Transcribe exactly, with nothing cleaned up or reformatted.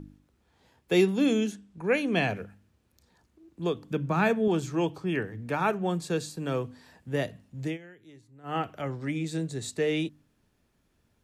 They lose gray matter. Look, the Bible is real clear. God wants us to know that there is not a reason to stay